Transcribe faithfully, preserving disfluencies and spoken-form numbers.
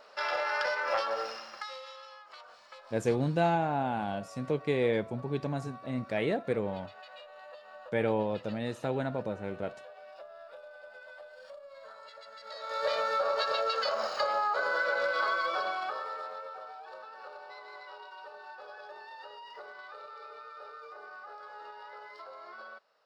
La segunda siento que fue un poquito más en, en caída, pero, pero también está buena para pasar el rato.